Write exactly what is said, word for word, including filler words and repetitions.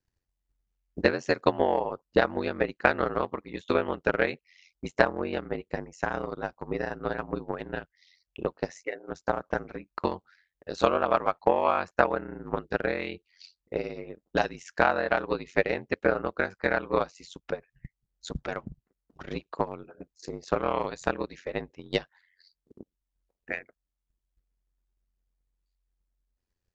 Debe ser como ya muy americano, ¿no? Porque yo estuve en Monterrey y estaba muy americanizado, la comida no era muy buena, lo que hacían no estaba tan rico, eh, solo la barbacoa estaba en Monterrey, eh, la discada era algo diferente, pero no creas que era algo así súper, súper rico, la- sí, solo es algo diferente y ya. Pero